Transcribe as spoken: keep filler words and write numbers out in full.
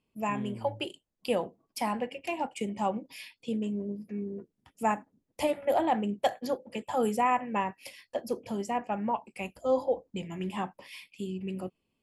và ừ. mình không bị kiểu chán với cái cách học truyền thống. Thì mình và thêm nữa là mình tận dụng cái thời gian mà tận dụng thời gian và mọi cái cơ hội để mà mình học, thì mình có